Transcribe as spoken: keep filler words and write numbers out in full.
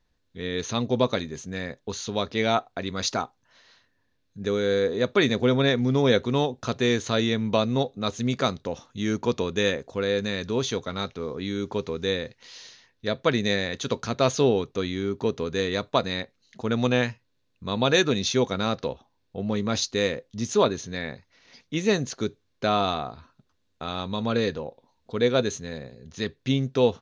えー、さんこばかりですね、お裾分けがありました。で、やっぱりね、これもね、無農薬の家庭菜園版の夏みかんということで、これね、どうしようかなということで、やっぱりね、ちょっと硬そうということで、やっぱね、これもね、ママレードにしようかなと思いまして、実はですね、以前作ったあママレード、これがですね、絶品と